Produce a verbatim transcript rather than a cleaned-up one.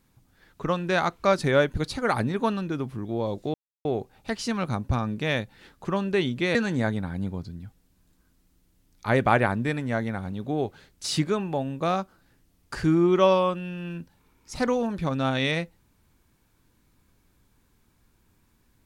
그런데 아까 제이와이피가 책을 안 읽었는데도 불구하고 핵심을 간파한 게 그런데 이게 되는 이야기는 아니거든요. 아예 말이 안 되는 이야기는 아니고 지금 뭔가 그런 새로운 변화에